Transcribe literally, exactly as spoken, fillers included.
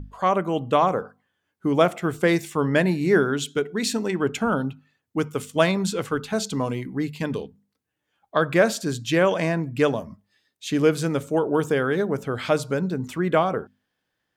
prodigal daughter who left her faith for many years but recently returned with the flames of her testimony rekindled. Our guest is Jael Ann Gillum. She lives in the Fort Worth area with her husband and three daughters.